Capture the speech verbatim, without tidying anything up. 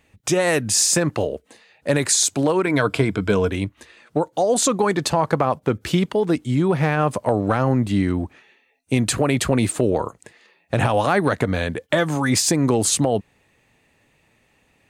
dead simple and exploding our capability, we're also going to talk about the people that you have around you in twenty twenty-four and how I recommend every single small